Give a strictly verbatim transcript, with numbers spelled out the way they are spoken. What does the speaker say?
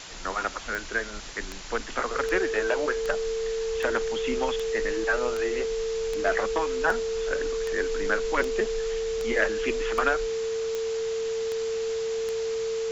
no van a pasar el tren, el puente ferrocarrilero, y en la vuelta ya los pusimos en el lado de la rotonda, o sea, lo que sería el primer puente, y al fin de semana